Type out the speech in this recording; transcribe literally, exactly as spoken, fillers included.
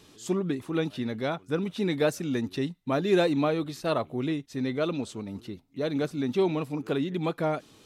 sulbe fulanci naga zarmuci naga sillancei malira imayo ki sara kole senegal mo sonenke ya dinga sillancei mo fun kala yidi maka